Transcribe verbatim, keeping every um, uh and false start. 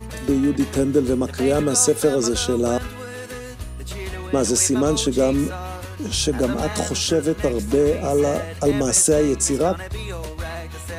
ביהודית הנדל ומקריאה מהספר הזה שלה. מה, זה סימן שגם, שגם את חושבת הרבה על, על מעשה היצירה?